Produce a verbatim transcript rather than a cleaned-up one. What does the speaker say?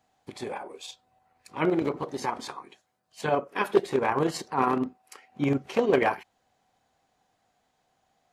for two hours. I'm going to go put this outside. So after two hours, um, you kill the reaction.